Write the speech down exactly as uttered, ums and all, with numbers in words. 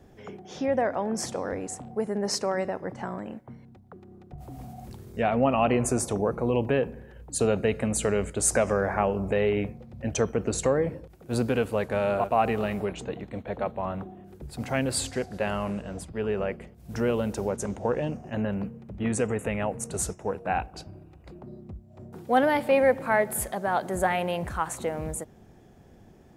hear their own stories within the story that we're telling. Yeah, I want audiences to work a little bit so that they can sort of discover how they interpret the story. There's a bit of like a body language that you can pick up on. So I'm trying to strip down and really like drill into what's important and then use everything else to support that. One of my favorite parts about designing costumes